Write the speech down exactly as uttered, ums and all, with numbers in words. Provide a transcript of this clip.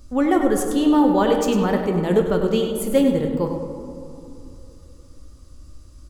உள்ள ஒரு ஸ்கீமா வாலிச்சி மரத்தின் நடுப்பகுதி சிதைந்திருக்கும்.